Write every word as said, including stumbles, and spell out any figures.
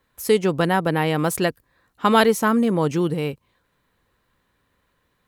سے جو بنا بنایا مسلک ہمارے سامنے موجود ہے